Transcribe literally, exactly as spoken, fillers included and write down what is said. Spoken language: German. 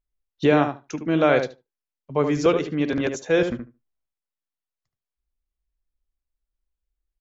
Ja, tut mir leid. Aber wie soll ich mir denn jetzt helfen?